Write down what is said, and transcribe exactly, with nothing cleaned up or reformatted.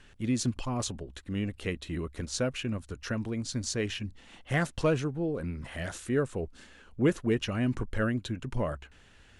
it is impossible to communicate to you a conception of the trembling sensation, half pleasurable and half fearful, with which I am preparing to depart.